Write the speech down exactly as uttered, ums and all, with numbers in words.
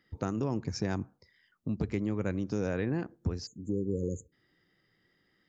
aunque sea un pequeño granito de arena, pues llegue a las